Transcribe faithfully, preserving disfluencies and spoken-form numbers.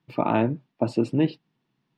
Vor allem, was ist nicht?